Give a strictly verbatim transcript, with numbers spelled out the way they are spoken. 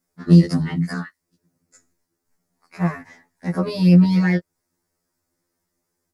มีอยู่ตรงนั้นก่อนค่ะแต่ก็มีมีอะไร